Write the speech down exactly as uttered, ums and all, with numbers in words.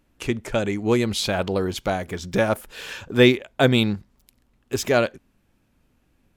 Kid Cudi, William Sadler is back as Death. They, I mean, it's got a,